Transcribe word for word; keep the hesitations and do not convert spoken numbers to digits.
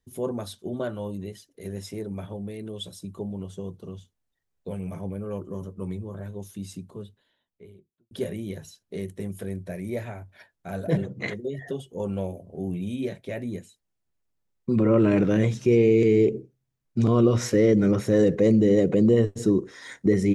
formas humanoides, es decir, más o menos así como nosotros, con más o menos lo- lo- los mismos rasgos físicos, eh, ¿qué harías? Eh, ¿te enfrentarías a, a, a los estos o no? ¿Huirías? ¿Qué harías? Bro, la verdad es que no lo sé, no lo sé, depende, depende de su, de si